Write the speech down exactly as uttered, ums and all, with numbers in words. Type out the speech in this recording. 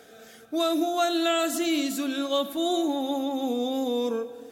وهو العزيز الغفور.